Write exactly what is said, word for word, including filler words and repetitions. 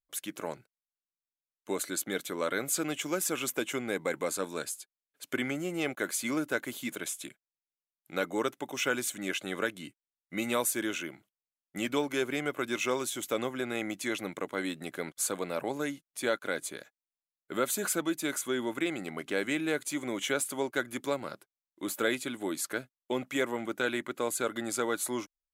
трон. После смерти Лоренцо началась ожесточенная борьба за власть, с применением как силы, так и хитрости. На город покушались внешние враги, менялся режим. Недолгое время продержалась установленная мятежным проповедником Савонаролой теократия. Во всех событиях своего времени Макиавелли активно участвовал как дипломат, устроитель войска. Он первым в Италии пытался организовать службу